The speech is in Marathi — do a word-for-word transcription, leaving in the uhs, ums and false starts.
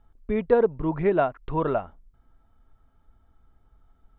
पीटर ब्रूघेला थोरला